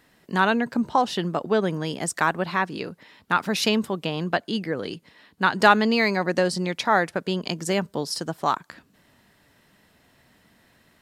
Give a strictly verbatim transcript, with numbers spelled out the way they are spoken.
not under compulsion, but willingly, as God would have you, not for shameful gain, but eagerly, not domineering over those in your charge, but being examples to the flock.